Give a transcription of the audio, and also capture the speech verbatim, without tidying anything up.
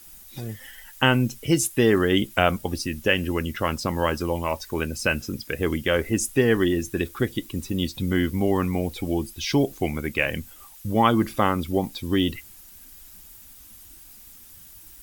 Mm. And his theory, um, obviously the danger when you try and summarise a long article in a sentence, but here we go. His theory is that if cricket continues to move more and more towards the short form of the game, why would fans want to read